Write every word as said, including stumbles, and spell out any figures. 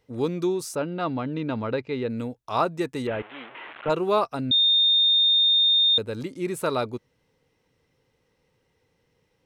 ಒಂದು ಸಣ್ಣ ಮಣ್ಣಿನ ಮಡಕೆಯನ್ನು ಆದ್ಯತೆಯಾಗಿ ಕರ್ವಾ ಅನ್ನುವ ದಲ್ಲಿ ಇರಿಸಲಾಗುತ್ತದೆ.